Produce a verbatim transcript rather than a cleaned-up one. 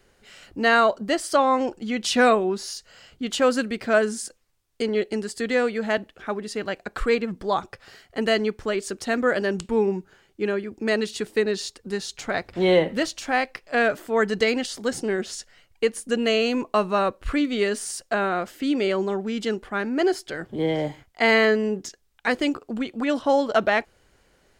Now, this song you chose, you chose it because in your in the studio you had, how would you say, like a creative block, and then you played September, and then boom, you know, you managed to finish this track. Yeah. This track, uh, for the Danish listeners, it's the name of a previous uh, female Norwegian prime minister. Yeah. And I think we, we'll hold a back.